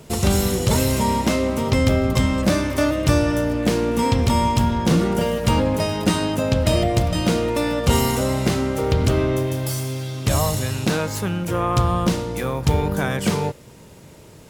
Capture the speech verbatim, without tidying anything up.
村庄有湖开出